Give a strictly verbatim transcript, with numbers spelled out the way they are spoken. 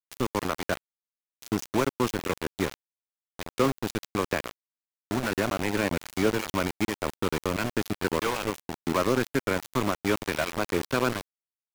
por la mitad. Sus cuerpos se enrojeció. Entonces explotaron. Una llama negra emergió de los maniquíes autodetonantes y devoró a los cultivadores de transformación del alma que estaban ahí.